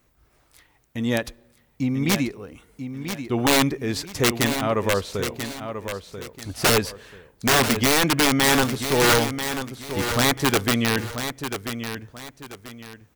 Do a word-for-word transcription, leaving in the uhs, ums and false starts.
And yet, immediately, immediately the wind is taken out of our sails. It says, Noah began to be a man of the soil. He planted a vineyard.